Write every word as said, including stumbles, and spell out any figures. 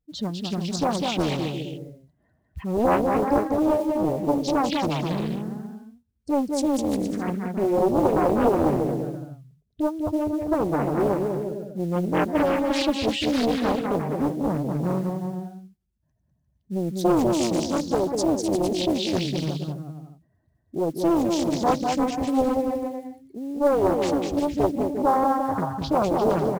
常常下雪，台湾的冬天也会下雪吗？最近韩国越来越冷，冬天会来了，你们那边是不是也好冷暖呢？你最喜欢的季节是什么？我最喜欢春天，因为春天的樱花好漂亮，